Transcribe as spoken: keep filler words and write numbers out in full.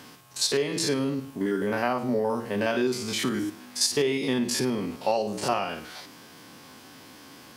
Stay in tune. We are going to have more, and that is the truth. Stay in tune all the time.